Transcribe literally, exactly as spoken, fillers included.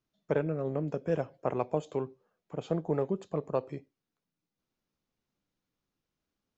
Prenen el nom de Pere, per l'apòstol, però són coneguts pel propi.